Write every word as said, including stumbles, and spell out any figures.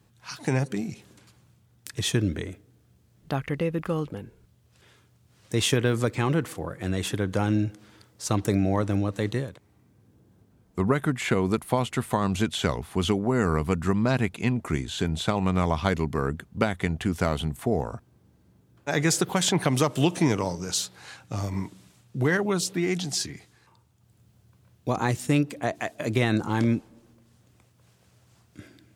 How can that be? It shouldn't be. Doctor David Goldman. They should have accounted for it, and they should have done something more than what they did. The records show that Foster Farms itself was aware of a dramatic increase in Salmonella Heidelberg back in two thousand four. I guess the question comes up looking at all this. Um, where was the agency? Well, I think, I, I, again, I'm